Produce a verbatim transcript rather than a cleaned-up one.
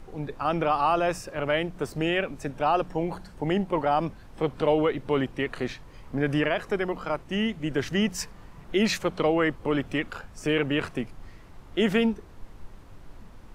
und anderer Anlässe erwähnt, dass mir ein zentraler Punkt von meinem Programm Vertrauen in die Politik ist. In einer direkten Demokratie wie der Schweiz ist Vertrauen in die Politik sehr wichtig. Ich finde,